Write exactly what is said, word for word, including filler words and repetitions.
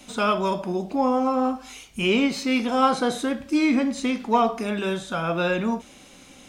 savoir pourquoi, et c'est grâce à ce petit je ne sais quoi qu'elles le savent nous.